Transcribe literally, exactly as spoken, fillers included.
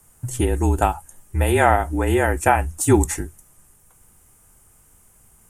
铁路的梅尔维尔站旧址。